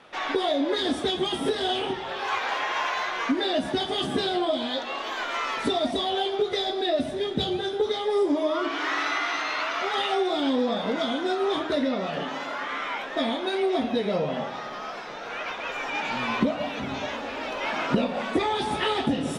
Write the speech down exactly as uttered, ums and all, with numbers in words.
Bom, mister você, mister você, right? So, so I'm bugging miss, you done them bugging who? Wow, wow, wow, wow, then what they go away? Oh, then what they go away? The first artist